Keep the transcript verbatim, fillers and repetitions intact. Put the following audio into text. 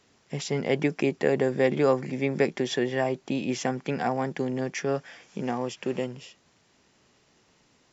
as an educator the value of giving back to society is something I want to nurture in our students